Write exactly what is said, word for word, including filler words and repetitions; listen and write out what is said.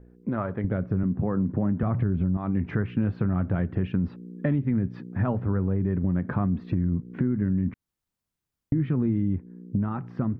No, I think that's an important point. Doctors are not nutritionists, they're not dietitians. Anything that's health related when it comes to food or nutrition, usually not something